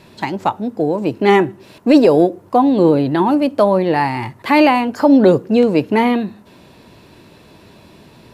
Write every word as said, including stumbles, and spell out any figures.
sản phẩm của Việt Nam. Ví dụ có người nói với tôi là Thái Lan không được như Việt Nam.